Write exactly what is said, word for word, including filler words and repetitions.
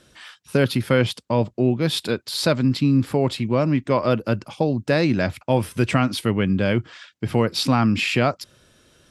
thirty-first of August at seventeen forty-one. We've got a, a whole day left of the transfer window before it slams shut.